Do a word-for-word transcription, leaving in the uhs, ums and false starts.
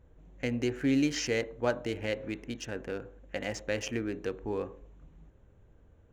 and they freely shared what they had with each other and especially with the poor.